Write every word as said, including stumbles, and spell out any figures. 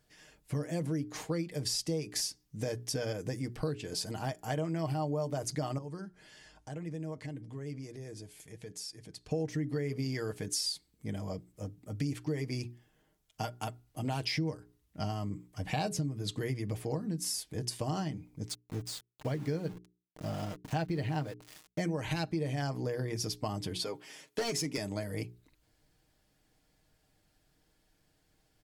for every crate of steaks that uh, that you purchase. And I, I don't know how well that's gone over. I don't even know what kind of gravy it is, if if it's if it's poultry gravy or if it's, you know, a, a, a beef gravy. I, I, I'm not sure. Um, I've had some of his gravy before, and it's it's fine. It's it's quite good. Uh, happy to have it. And we're happy to have Larry as a sponsor. So thanks again, Larry.